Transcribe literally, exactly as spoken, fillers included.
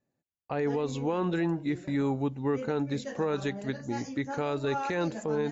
I was wondering if you would work on this project with me, because I can't find